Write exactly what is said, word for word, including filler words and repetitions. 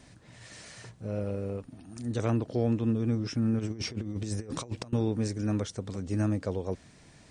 жаһандык коомдун өнүгүшүнүн өзгөчөлүгү бизде калыптануу мезгилинен баштап динамикалуу калп